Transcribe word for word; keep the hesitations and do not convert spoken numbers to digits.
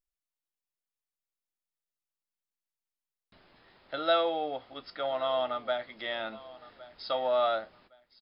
Hello, what's going on? I'm back again. So, uh,